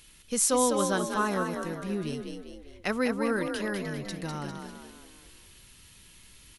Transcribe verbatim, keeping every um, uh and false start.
His soul was on fire with their beauty. Every word carried him to God.